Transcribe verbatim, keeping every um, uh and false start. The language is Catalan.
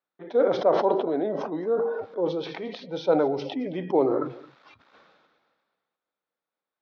La seva erudita està fortament influïda pels escrits de Sant Agustí d'Hipona.